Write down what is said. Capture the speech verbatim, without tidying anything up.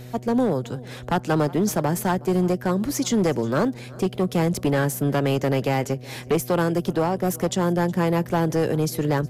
patlama oldu. Patlama dün sabah saatlerinde kampüs içinde bulunan Teknokent binasında meydana geldi. Restorandaki doğalgaz kaçağından kaynaklandığı öne sürülen